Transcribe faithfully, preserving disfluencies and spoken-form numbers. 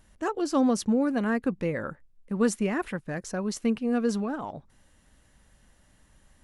That was almost more than I could bear. It was the after effects I was thinking of as well.